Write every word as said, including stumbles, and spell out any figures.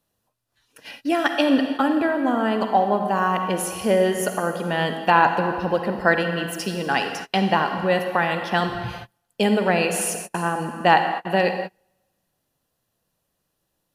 Yeah, and underlying all of that is his argument that the Republican Party needs to unite, and that with Brian Kemp in the race, um, that the